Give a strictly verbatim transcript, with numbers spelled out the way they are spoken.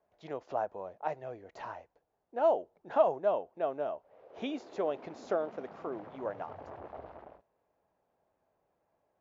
You know, Flyboy, I know your type. No, no, no, no, no. He's showing concern for the crew. You are not.